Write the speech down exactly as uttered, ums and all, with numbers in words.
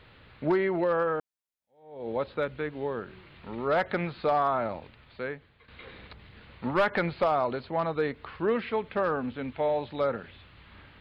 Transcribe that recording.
We were, oh, what's that big word? Reconciled. See? Reconciled. It's one of the crucial terms in Paul's letters.